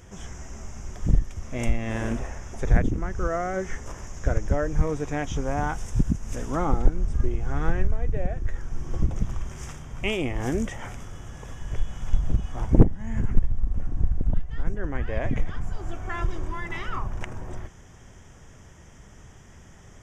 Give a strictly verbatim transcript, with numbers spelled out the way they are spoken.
And it's attached to my garage. It's got a garden hose attached to that that runs behind my deck. And around under my deck. The muscles are probably worn out.